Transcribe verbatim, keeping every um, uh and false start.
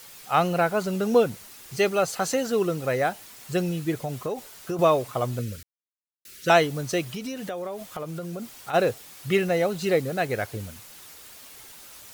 आं रागा जोंदोंमोन जेब्ला सासे जौ लोंग्राया जोंनि बिरखंखौ गोबाव खालामदोंमोन, जाय मोनसे गिदिर दावराव खालामदोंमोन आरो बिरनायाव जिरायनो नागिराखैमोन।